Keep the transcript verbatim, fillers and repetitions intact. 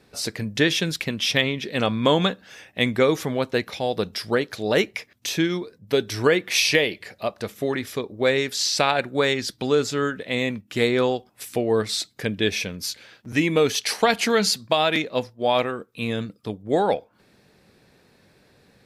So conditions can change in a moment and go from what they call the Drake Lake to the Drake Shake, up to forty-foot waves, sideways blizzard, and gale force conditions. The most treacherous body of water in the world.